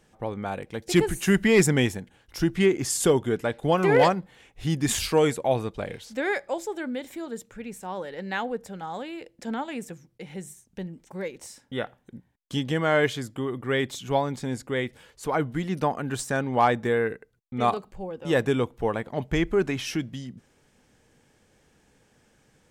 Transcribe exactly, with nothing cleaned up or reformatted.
problematic. Like Trippier is amazing. Trippier is so good. Like one on one, he destroys all the players. They're also their midfield is pretty solid, and now with Tonali, Tonali is a, has been great. Yeah, Guimaraes is g- great. Joelinton is great. So I really don't understand why they're not. They look poor though. Yeah, they look poor. Like on paper, they should be